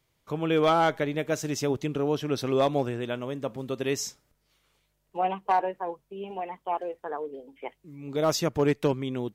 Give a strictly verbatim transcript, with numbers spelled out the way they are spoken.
¿Cómo le va? Karina Cáceres y Agustín Rebocio, los saludamos desde la noventa punto tres. Buenas tardes, Agustín, buenas tardes a la audiencia. Gracias por estos minutos.